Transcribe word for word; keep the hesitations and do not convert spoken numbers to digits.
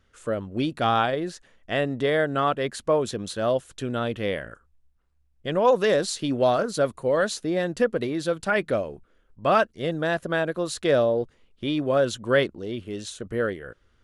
from weak eyes, and dare not expose himself to night air. In all this he was, of course, the antipodes of Tycho, but in mathematical skill he was greatly his superior.